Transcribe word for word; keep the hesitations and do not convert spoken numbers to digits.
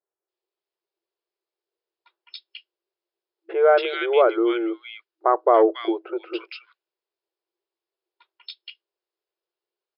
Pirámìdì wà lórí pápá oko tútù.